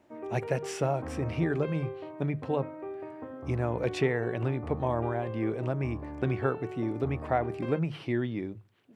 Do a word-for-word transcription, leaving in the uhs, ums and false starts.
Like, that sucks. And here, let me let me pull up, you know, a chair and let me put my arm around you and let me let me hurt with you. Let me cry with you. Let me hear you.